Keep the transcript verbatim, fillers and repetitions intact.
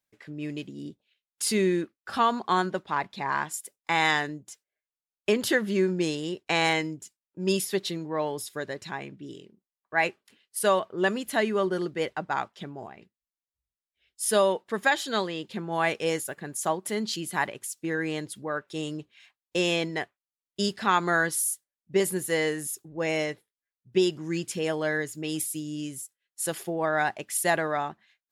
community to come on the podcast and interview me, and me switching roles for the time being, right? So let me tell you a little bit about Kemoy. So professionally, Kemoy is a consultant. She's had experience working in e-commerce businesses with big retailers, Macy's, Sephora, et cetera.